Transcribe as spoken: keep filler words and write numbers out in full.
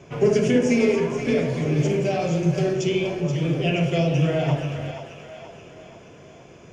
With the fifty-eighth pick in the two thousand thirteen N F L Draft,